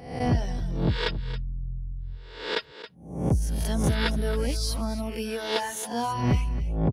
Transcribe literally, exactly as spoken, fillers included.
Sometimes I wonder which one will be your last lie.